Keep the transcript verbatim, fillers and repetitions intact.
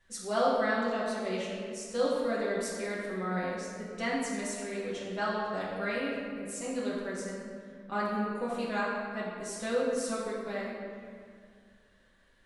His well-grounded observation still further obscured for Marius the dense mystery which enveloped that grave and singular person on whom Courfeyrac had bestowed the sobriquet